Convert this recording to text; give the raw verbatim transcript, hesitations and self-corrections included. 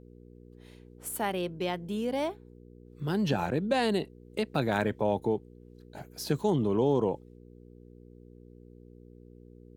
Sarebbe a dire mangiare bene e pagare poco. Secondo loro